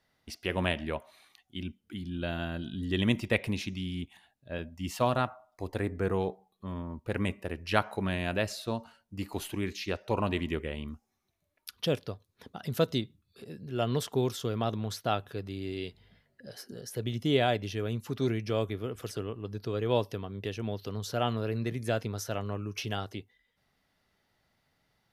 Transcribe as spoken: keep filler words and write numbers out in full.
Mi spiego meglio. Il, il, gli elementi tecnici di, eh, di Sora potrebbero eh, permettere, già come adesso, di costruirci attorno a dei videogame. Certo, ma infatti l'anno scorso Emad Mustak di Stability A I diceva: in futuro i giochi, forse l'ho detto varie volte ma mi piace molto, non saranno renderizzati ma saranno allucinati.